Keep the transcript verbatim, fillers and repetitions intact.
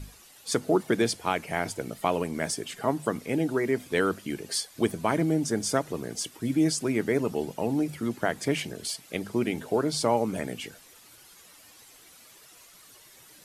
Support for this podcast and the following message come from Integrative Therapeutics, with vitamins and supplements previously available only through practitioners, including Cortisol Manager.